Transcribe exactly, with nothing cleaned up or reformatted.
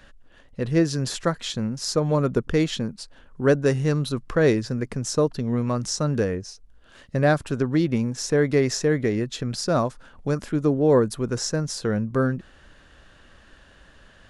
At his instructions, some one of the patients read the hymns of praise in the consulting room on Sundays, and after the reading, Sergei Sergeyevich himself went through the wards with a censer and burned